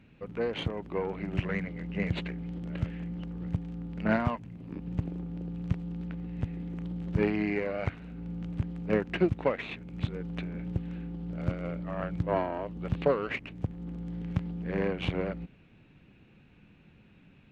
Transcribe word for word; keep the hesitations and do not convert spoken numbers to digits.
A day or so ago, he was leaning against it. Now, the uh, there are two questions that uh, uh, are involved. The first is uh,